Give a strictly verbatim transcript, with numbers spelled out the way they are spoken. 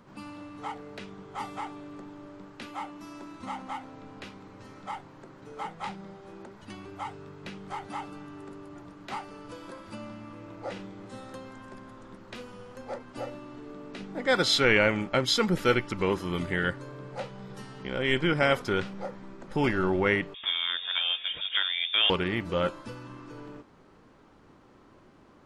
I gotta say, I'm I'm sympathetic to both of them here. You know, you do have to pull your weight, but